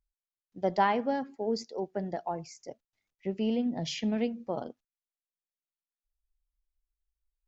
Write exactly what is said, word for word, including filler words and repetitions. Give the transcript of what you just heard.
The diver forced open the oyster, revealing a shimmering pearl.